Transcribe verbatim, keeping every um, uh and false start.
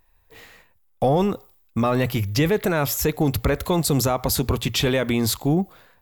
On mal nejakých devätnásť sekúnd pred koncom zápasu proti Čeliabinsku